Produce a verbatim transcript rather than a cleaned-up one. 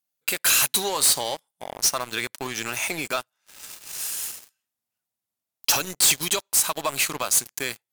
이렇게 가두어서 사람들에게 보여주는 행위가 전 지구적 사고방식으로 봤을 때